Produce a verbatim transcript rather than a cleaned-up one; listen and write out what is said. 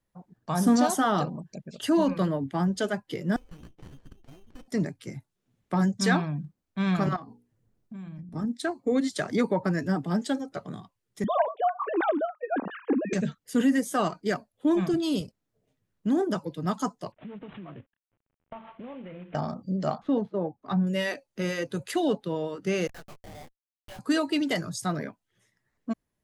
そ番茶ってのさ、思ったけど。う京都ん。の番茶だっけなんて言ってんだっけ？番茶うん。うん。かな？うん。番茶ほうじ茶よくわかんないな。番茶だったかなって。いや、それでさ、いや、本当うん。に飲んだことなかった。この年まで。飲んでみたんだ。そうそう。あのね、えっと、京都で、薬よけみたいなのをしたのよ。